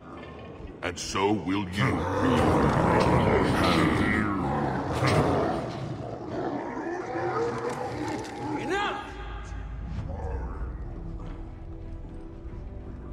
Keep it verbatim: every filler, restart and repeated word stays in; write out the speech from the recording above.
And so will you.